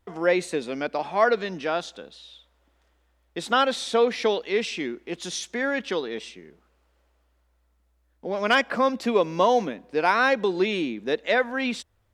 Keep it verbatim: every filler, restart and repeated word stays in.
of racism, at the heart of injustice, it's not a social issue, it's a spiritual issue. When I come to a moment that I believe that every